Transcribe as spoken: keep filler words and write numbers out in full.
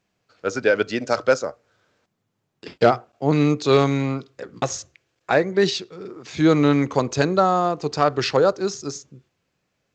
Weißt du, der wird jeden Tag besser. Ja, und ähm, was eigentlich für einen Contender total bescheuert ist, ist